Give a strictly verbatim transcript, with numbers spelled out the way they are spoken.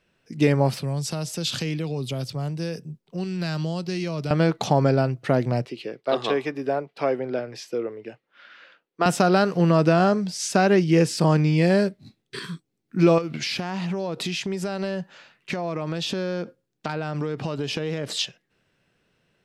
گیم آف ترونز هستش، خیلی قدرتمنده. اون نماد یه آدم کاملا پرگماتیکه. بچه‌ای که دیدن تایوین لنیستر رو میگن. مثلا اون آدم سر یه ثانیه شهر رو آتیش میزنه که آرامش قلمرو پادشاهی حفظ شه.